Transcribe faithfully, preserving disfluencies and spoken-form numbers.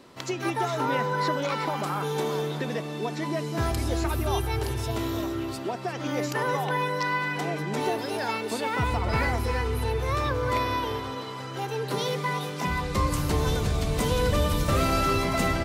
进去教育是不是要跳马？对不对？我直接给你杀掉，我再给你杀掉。哎，你这不是他咋了？